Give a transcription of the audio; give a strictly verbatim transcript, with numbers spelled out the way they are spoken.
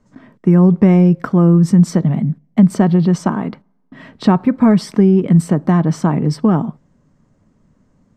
the Old Bay, cloves, and cinnamon, and set it aside. Chop your parsley and set that aside as well.